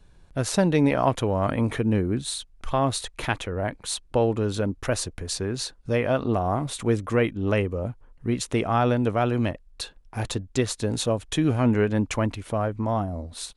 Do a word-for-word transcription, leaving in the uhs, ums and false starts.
Ascending the Ottawa in canoes, past cataracts, boulders, and precipices, they at last, with great labour, reached the island of Allumette, at a distance of two hundred and twenty-five miles.